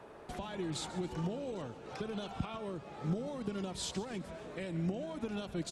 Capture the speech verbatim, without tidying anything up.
Fighters with more than enough power, more than enough strength, and more than enough experience.